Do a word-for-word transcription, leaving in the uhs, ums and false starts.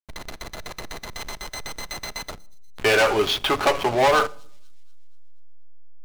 Okay, that was two cups of water.